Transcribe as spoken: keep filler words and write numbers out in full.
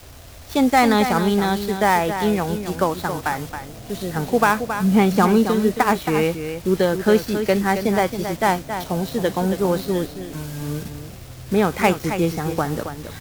现在呢，小咪呢是在金融机构上班，就是很酷吧？你看小咪就是大学读的科系，跟他现在其实在从事的工作是嗯没有太直接相关的。